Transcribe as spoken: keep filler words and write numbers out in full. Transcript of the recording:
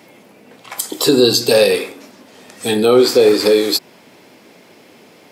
To this day, in those days I used